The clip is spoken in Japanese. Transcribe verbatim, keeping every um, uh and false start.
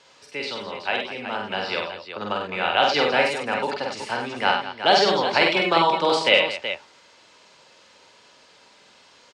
ステーションの体験版ラジオ。この番組はラジオ大好きな僕たちさんにんがラジオの体験版を通して